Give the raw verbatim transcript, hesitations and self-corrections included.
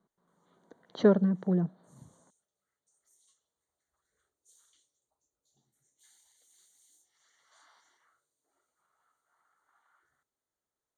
Черная пуля.